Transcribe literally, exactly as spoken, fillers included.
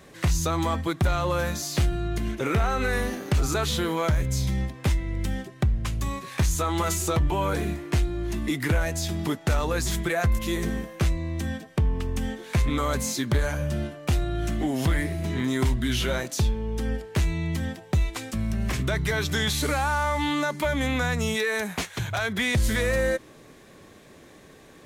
Сама пыталась раны зашивать, сама с собой играть пыталась в прятки, но от себя, увы, не убежать. Да каждый шрам — напоминание о битве.